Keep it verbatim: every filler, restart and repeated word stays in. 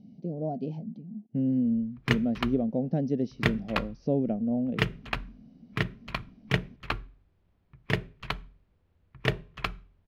流落伫现场。嗯，伊嘛是希望讲趁即个时阵，吼，所有人拢会。